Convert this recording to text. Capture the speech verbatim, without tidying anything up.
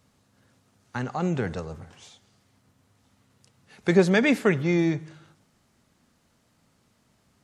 and under-delivers. Because maybe for you,